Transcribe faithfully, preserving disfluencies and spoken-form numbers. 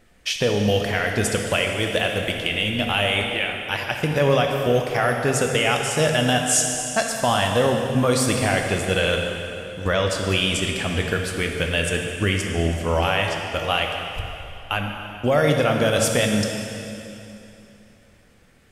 there were more characters to play with at the beginning. I yeah. I, I think there were like four characters at the outset, and that's that's fine. They're all mostly characters that are relatively easy to come to grips with, and there's a reasonable variety. But like, I'm worried that I'm going to spend